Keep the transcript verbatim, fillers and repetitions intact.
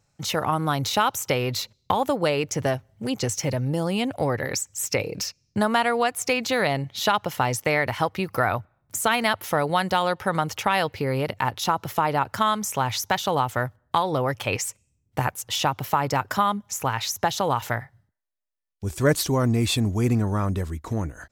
your online shop stage, all the way to the we just hit a million orders stage. No matter what stage you're in, Shopify's there to help you grow. Sign up for a one dollar per month trial period at shopify.com slash special offer, all lowercase. That's shopify.com slash special offer. With threats to our nation waiting around every corner,